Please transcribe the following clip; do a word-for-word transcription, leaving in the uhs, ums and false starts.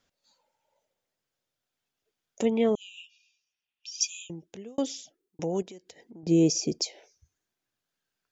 Поняла. семь плюс будет десять.